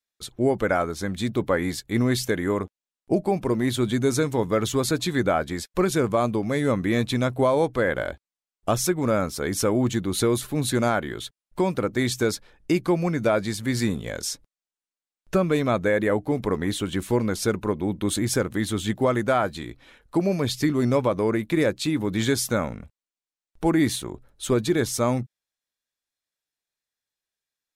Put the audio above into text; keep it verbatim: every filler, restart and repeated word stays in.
ou operadas em dito país e no exterior, o compromisso de desenvolver suas atividades preservando o meio ambiente na qual opera, a segurança e saúde dos seus funcionários, contratistas e comunidades vizinhas. Também adere ao compromisso de fornecer produtos e serviços de qualidade, como um estilo inovador e criativo de gestão. Por isso, sua direção